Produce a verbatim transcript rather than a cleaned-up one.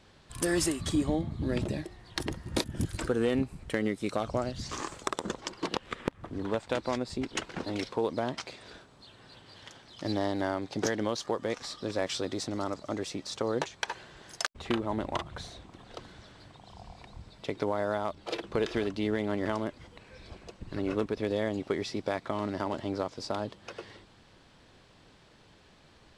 There is a keyhole right there. Put it in, turn your key clockwise. You lift up on the seat and you pull it back. And then um, compared to most sport bikes, there's actually a decent amount of under-seat storage. Two helmet locks. Take the wire out, put it through the D-ring on your helmet, and then you loop it through there and you put your seat back on and the helmet hangs off the side.